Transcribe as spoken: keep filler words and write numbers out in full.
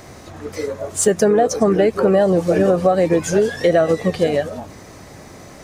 Cet homme-là tremblait qu'Omer ne voulût revoir Élodie et la reconquérir.